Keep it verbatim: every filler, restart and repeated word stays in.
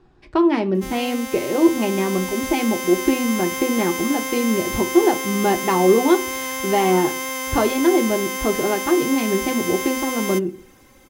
Có ngày mình xem kiểu ngày nào mình cũng xem một bộ phim, mà phim nào cũng là phim nghệ thuật rất là mệt đầu luôn á. Và thời gian đó thì mình thật sự là có những ngày mình xem một bộ phim xong là mình